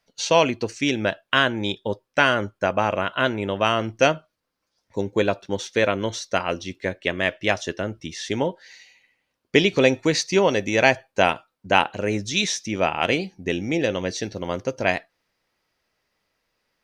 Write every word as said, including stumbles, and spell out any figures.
solito film anni ottanta barra anni novanta, con quell'atmosfera nostalgica che a me piace tantissimo. Pellicola in questione diretta da registi vari del millenovecentonovantatré